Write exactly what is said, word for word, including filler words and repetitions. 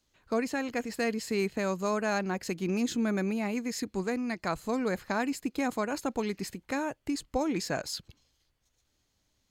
Χωρίς άλλη καθυστέρηση, Θεοδώρα, να ξεκινήσουμε με μια είδηση που δεν είναι καθόλου ευχάριστη και αφορά στα πολιτιστικά της πόλης σας.